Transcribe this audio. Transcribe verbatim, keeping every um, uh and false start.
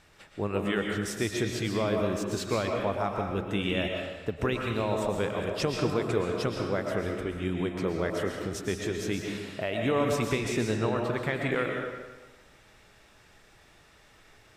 One of your constituency rivals described what happened with the uh, the breaking off of a, of a chunk of Wicklow and a chunk of Wexford into a new Wicklow-Wexford constituency. Uh, you're obviously based in the north of the county. Or